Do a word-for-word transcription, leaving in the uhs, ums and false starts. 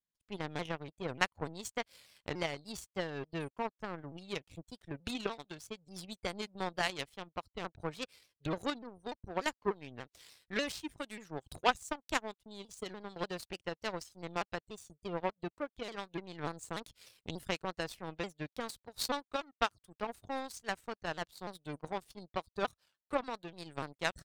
Puis la majorité macroniste, la liste de Quentin Louis critique le bilan de ces dix-huit années de mandat et affirme porter un projet de renouveau pour la commune. Le chiffre du jour, trois cent quarante mille, c'est le nombre de spectateurs au cinéma Pathé Cité Europe de Coquelles en deux mille vingt-cinq. Une fréquentation en baisse de quinze pour cent comme partout en France. La faute à l'absence de grands films porteurs comme en deux mille vingt-quatre.